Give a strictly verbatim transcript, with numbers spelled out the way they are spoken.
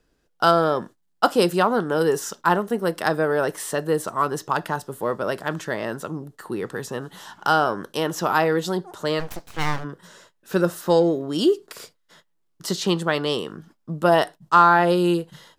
Um, okay, if y'all don't know this, I don't think like I've ever like said this on this podcast before, but like I'm trans, I'm a queer person. Um, and so I originally planned to come for the full week to change my name, but I